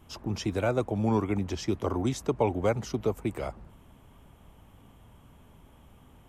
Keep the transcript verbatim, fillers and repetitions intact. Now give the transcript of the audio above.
és considerada com una organització terrorista pel govern sud-africà.